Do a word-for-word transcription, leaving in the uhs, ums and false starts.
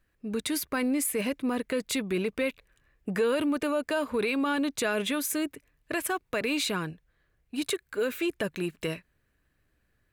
بہٕ چھس پننہ صحت مرکز چہ بلہ پیٹھ غیر متوقع ہُریمانہ چارجو سۭتۍ رژھاہ پریشان۔ یہ چھ کٲفی تکلیف دہ۔